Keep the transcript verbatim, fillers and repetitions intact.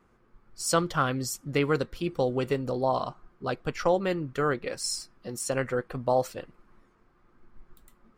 Sometimes they were the people within the law, like Patrolman Durigus and Senator Cabalfin.